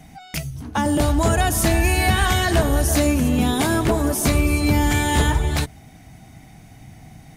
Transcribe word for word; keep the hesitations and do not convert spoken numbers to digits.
Aló morosilla, aló seña,